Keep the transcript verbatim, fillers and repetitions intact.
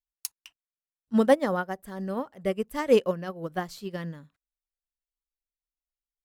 Mũthenya wa gatano, ndagĩtarĩ onagwo thaa cigana?